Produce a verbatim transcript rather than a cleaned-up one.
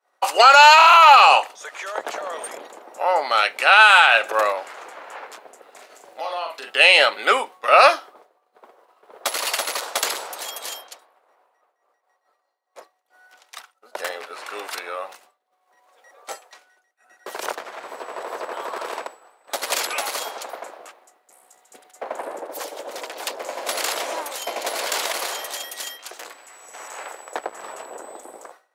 What off? Securing Charlie. Oh my God, bro. One off the damn nuke, bruh. This game is goofy, y'all.